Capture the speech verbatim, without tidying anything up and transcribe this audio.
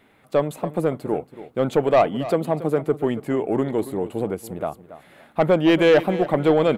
점 삼 퍼센트로 연초보다 이 점 삼 퍼센트포인트 오른 것으로 조사됐습니다. 한편 이에 대해 한국감정원은